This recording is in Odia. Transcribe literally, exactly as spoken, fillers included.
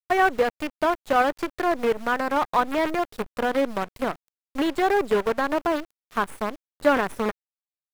ବ୍ୟତୀତ ଚଳଚ୍ଚିତ୍ର ନିର୍ମାଣର ଅନ୍ୟାନ୍ୟ କ୍ଷେତ୍ରରେ ମଧ୍ୟ ନିଜର ଯୋଗଦାନ ପାଇଁ ହାସନ ଜଣାଶୁଣା।